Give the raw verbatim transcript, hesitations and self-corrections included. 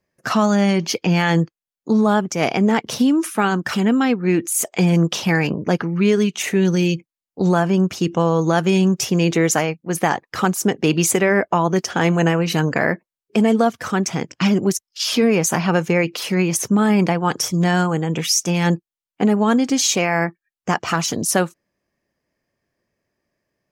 college and loved it. And that came from kind of my roots in caring, like really, truly loving people, loving teenagers. I was that consummate babysitter all the time when I was younger. And I loved content. I was curious. I have a very curious mind. I want to know and understand. And I wanted to share that passion. So